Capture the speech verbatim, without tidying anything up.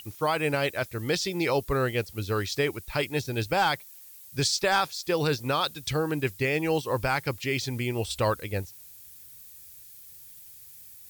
on Friday night after missing the opener against Missouri State with tightness in his back. The staff still has not determined if Daniels or backup Jason Bean will start against